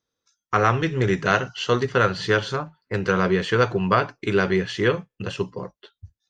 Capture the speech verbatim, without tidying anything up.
A l'àmbit militar sol diferenciar-se entre l'aviació de combat i l'aviació de suport.